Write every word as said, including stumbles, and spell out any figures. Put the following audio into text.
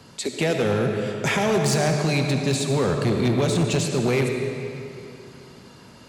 Together, how exactly did this work? It, it wasn't just the wave